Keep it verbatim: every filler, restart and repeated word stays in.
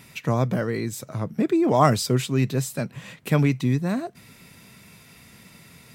strawberries. Uh, maybe you are socially distant. Can we do that?